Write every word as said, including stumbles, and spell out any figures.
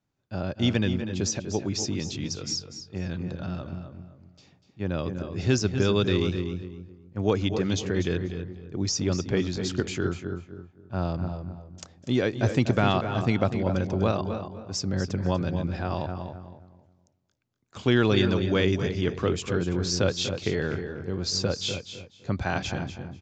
uh, even in even just what we see in Jesus, and um, you know, the, his ability and what he demonstrated that we see on the pages of Scripture. Um, yeah, I think about I think about the woman at the well, the Samaritan woman, and how clearly in the way that he approached her, there was such care, there was such compassion.